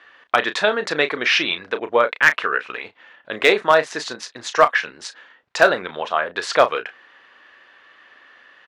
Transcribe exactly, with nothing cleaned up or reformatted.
I determined to make a machine that would work accurately, and gave my assistants instructions, telling them what I had discovered.